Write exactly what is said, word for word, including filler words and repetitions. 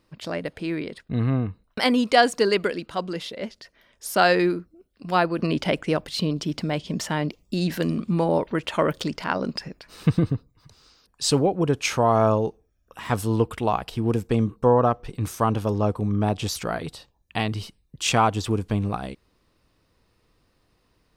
much later period. Mm-hmm. And he does deliberately publish it. So why wouldn't he take the opportunity to make him sound even more rhetorically talented? So what would a trial have looked like? He would have been brought up in front of a local magistrate and charges would have been laid.